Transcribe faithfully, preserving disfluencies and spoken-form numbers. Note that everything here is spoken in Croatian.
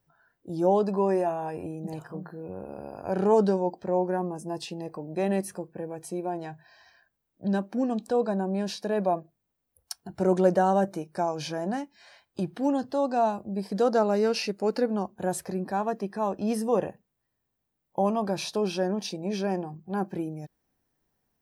i odgoja i nekog da. rodovog programa, znači nekog genetskog prebacivanja. Na puno toga nam još treba progledavati kao žene i puno toga bih dodala još je potrebno raskrinkavati kao izvore onoga što ženu čini ženom. Na primjer,